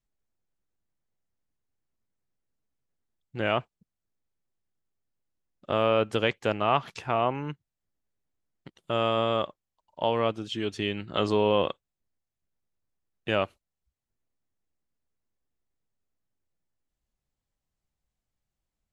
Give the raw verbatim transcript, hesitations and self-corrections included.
Ja. Äh, direkt danach kam äh, Aura the Guillotine. Also, ja.